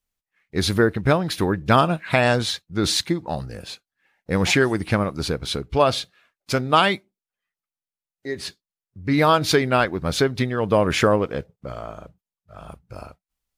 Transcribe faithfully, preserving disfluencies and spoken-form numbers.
It's a very compelling story. Donna has the scoop on this, and we'll share it with you coming up this episode. Plus, tonight, it's Beyonce night with my seventeen-year-old daughter, Charlotte, at uh, uh, uh,